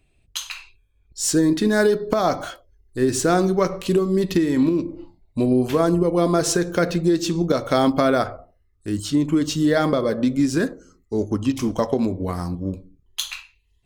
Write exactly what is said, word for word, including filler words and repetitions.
Centenary Park esangibwa kilomita emu mu buvanjuba bw'amasekkati g'ekibuga Kampala, ekintu ekiyamba abadigize okugituukako mu bwangu.